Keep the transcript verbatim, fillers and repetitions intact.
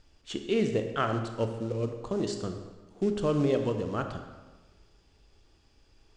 She is the aunt of Lord Coniston, who told me about the matter.